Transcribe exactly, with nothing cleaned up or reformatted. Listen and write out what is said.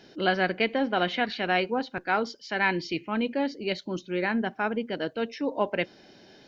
Les arquetes de la xarxa d'aigües fecals seran sifòniques i es construiran de fàbrica de totxo o prefab.